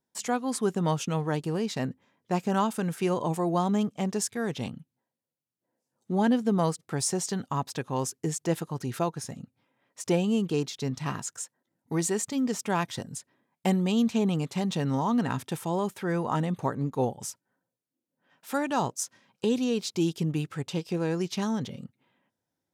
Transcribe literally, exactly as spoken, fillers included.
struggles with emotional regulation that can often feel overwhelming and discouraging. One of the most persistent obstacles is difficulty focusing, staying engaged in tasks, resisting distractions, and maintaining attention long enough to follow through on important goals. For adults, A D H D can be particularly challenging.